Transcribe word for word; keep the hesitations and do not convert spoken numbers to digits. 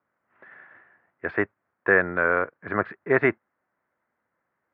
Ja sitten esimerkiksi